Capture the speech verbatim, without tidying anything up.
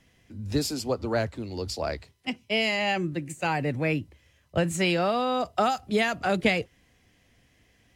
This is what the raccoon looks like. I'm excited. Wait, let's see. Oh, oh, yep. Okay.